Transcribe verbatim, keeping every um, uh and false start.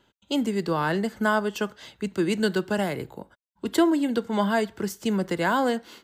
індивідуальних навичок відповідно до переліку. У цьому їм допомагають прості матеріали